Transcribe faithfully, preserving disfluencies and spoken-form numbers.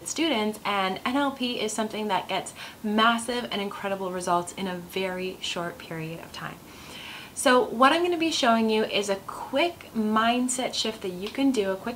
students, and N L P is something that gets massive and incredible results in a very short period of time. So what I'm going to be showing you is a quick mindset shift that you can do, a quick